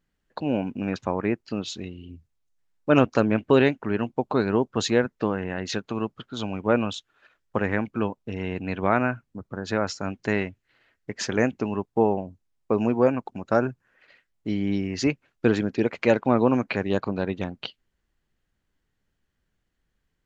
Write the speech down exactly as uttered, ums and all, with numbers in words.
como mis favoritos y bueno, también podría incluir un poco de grupo, ¿cierto? Eh, hay ciertos grupos que son muy buenos. Por ejemplo, eh, Nirvana me parece bastante excelente, un grupo pues muy bueno como tal. Y sí, pero si me tuviera que quedar con alguno, me quedaría con Daddy Yankee.